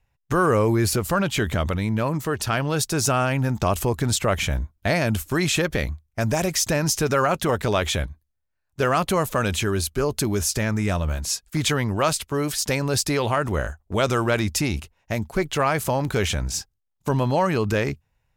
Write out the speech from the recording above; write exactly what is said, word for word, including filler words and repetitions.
Burrow is a furniture company known for timeless design and thoughtful construction, and free shipping, and that extends to their outdoor collection. Their outdoor furniture is built to withstand the elements, featuring rust-proof stainless steel hardware, weather-ready teak, and quick-dry foam cushions. For Memorial Day,